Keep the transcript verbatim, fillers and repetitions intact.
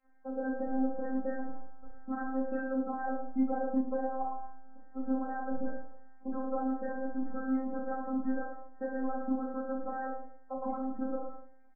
According to the